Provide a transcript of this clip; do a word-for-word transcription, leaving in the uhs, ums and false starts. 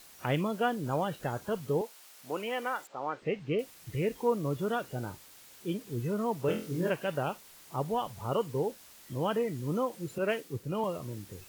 ᱟᱭᱢᱟᱜᱟन ᱱᱟᱣᱟ ᱥᱴᱟᱨᱴᱟᱯ ᱫᱚ ᱢᱚᱱᱮᱭᱟᱱᱟᱜ ᱥᱟᱶᱟᱨ ᱥᱮᱡ ᱜᱮ ᱰᱷᱮᱨ ᱠᱚ ᱱᱚᱡᱚᱨᱟᱜ ᱠᱟᱱᱟ ᱾ ᱤᱧ ᱩᱭᱦᱟᱹᱨ ᱦᱚᱸ ᱵᱟᱹᱧ ᱩᱭᱦᱟᱹᱨ ᱟᱠᱟᱫᱟ ᱟᱵᱚᱣᱟᱜ ᱵᱷᱟᱨᱚᱛ ᱫᱚ ᱱᱚᱣᱟ ᱨᱮ ᱱᱩᱱᱟᱹᱜ ᱩᱥᱟᱹᱨᱟᱭ ᱩᱛᱱᱟᱹᱣᱟ ᱢᱮᱱᱛᱮ ᱾